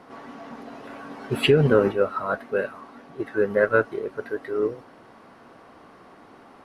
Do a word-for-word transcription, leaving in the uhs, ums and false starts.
If you know your heart well, it will never be able to do.